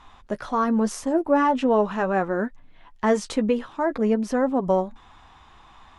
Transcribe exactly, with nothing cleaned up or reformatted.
The climb was so gradual, however, as to be hardly observable.